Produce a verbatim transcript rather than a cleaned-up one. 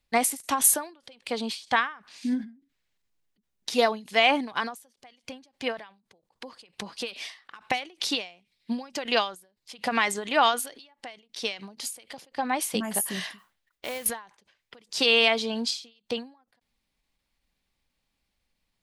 nessa estação do tempo que a gente está, uhum. que é o inverno, a nossa pele tende a piorar um pouco. Por quê? Porque a pele que é muito oleosa fica mais oleosa e a pele que é muito seca fica mais seca. Mais seca. Exato. Porque a gente tem uma